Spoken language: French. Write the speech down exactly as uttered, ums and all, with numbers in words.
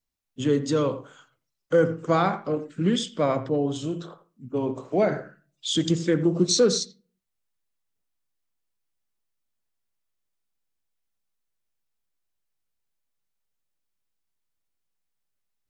je vais dire, un pas en plus par rapport aux autres. Donc, ouais, ce qui fait beaucoup de sens.